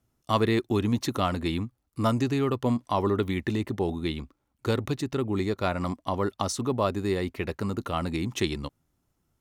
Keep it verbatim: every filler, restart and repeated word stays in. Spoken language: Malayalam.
അവരെ ഒരുമിച്ച് കാണുകയും നന്ദിതയോടൊപ്പം അവളുടെ വീട്ടിലേക്ക് പോകുകയും ഗർഭച്ഛിദ്ര ഗുളിക കാരണം അവൾ അസുഖബാധിതയായി കിടക്കുന്നത് കാണുകയും ചെയ്യുന്നു.